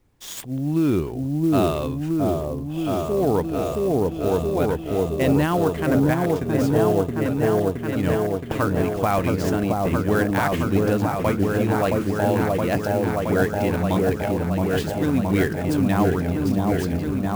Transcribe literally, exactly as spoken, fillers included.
slew of, of, of horrible, horrible, horrible, and now we're kind of back to this whole, and now we're kind of, you know, partly cloudy, sunny thing, where it actually doesn't quite feel like fall yet, where it did a month ago, which is really weird. And so now we're now we're now.